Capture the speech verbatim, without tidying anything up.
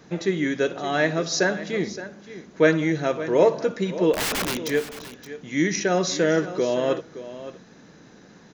to you that I have sent you. When you have brought the people out of Egypt, you shall serve God